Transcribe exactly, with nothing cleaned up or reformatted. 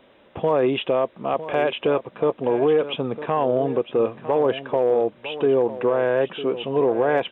placed, I, I patched up a couple of rips in the cone, but the voice coil still drags, so it's a little raspy.